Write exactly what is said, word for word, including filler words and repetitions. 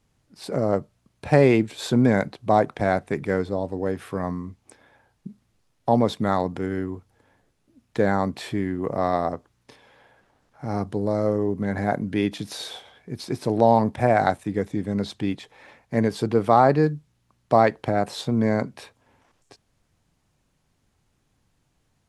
uh, paved cement bike path that goes all the way from almost Malibu down to uh, uh, below Manhattan Beach. It's it's it's a long path. You go through Venice Beach, and it's a divided bike path, cement.